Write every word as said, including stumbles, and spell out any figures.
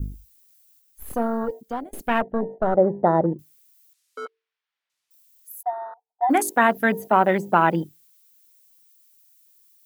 So, Dennis Bradford's father's body. So, Dennis Bradford's father's body.